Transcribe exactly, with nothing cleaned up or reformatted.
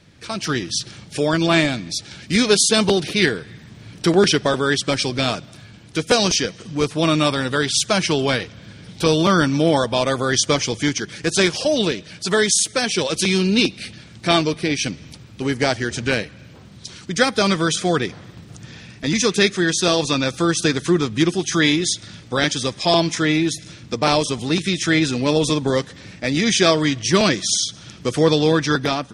countries, foreign lands. You've assembled here to worship our very special God, to fellowship with one another in a very special way, to learn more about our very special future. It's a holy, it's a very special, it's a unique convocation that we've got here today. We drop down to verse forty. And you shall take for yourselves on that first day the fruit of beautiful trees, branches of palm trees, the boughs of leafy trees and willows of the brook, and you shall rejoice before the Lord your God.